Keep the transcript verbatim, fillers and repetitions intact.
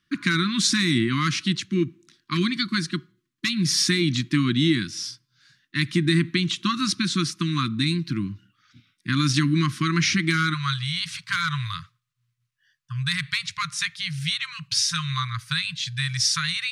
Cara, eu não sei. Eu acho que, tipo, a única coisa que eu pensei de teorias é que, de repente, todas as pessoas que estão lá dentro, elas, de alguma forma, chegaram ali e ficaram lá. Então, de repente, pode ser que vire uma opção lá na frente deles saírem